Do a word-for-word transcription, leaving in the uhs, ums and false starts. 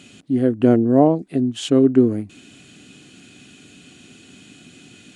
You have done wrong in so doing.